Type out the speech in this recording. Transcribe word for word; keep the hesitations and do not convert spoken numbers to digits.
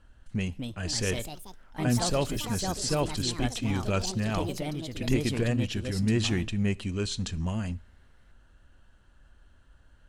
me. me. I said, I am selfishness itself to speak to you thus now, to take advantage of your misery to make you listen to mine.